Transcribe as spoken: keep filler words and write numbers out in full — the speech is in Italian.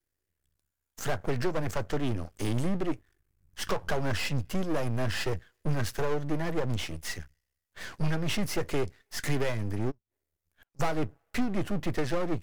Fra quel giovane fattorino e i libri scocca una scintilla e nasce una straordinaria amicizia. Un'amicizia che, scrive Andrew, vale più di tutti i tesori